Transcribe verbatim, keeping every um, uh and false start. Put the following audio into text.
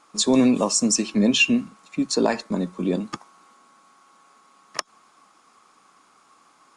Emotionen lassen sich Menschen viel zu leicht manipulieren.